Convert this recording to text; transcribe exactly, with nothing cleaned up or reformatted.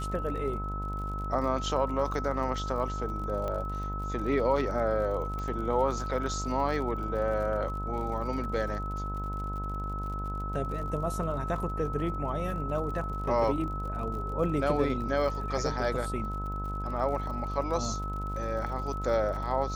تشتغل ايه؟ انا ان شاء الله كده انا بشتغل في ال في الاي اي في اللي هو الذكاء الاصطناعي وعلوم البيانات. طب انت مثلا هتاخد تدريب معين؟ ناوي تاخد تدريب اه او قول لي كده ناوي ناوي اخد كذا حاجه. انا اول ما اخلص اه هاخد هقعد